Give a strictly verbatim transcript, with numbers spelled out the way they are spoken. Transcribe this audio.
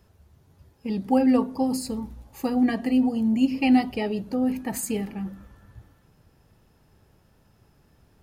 El pueblo Coso fue una tribu indígena que habitó esta sierra.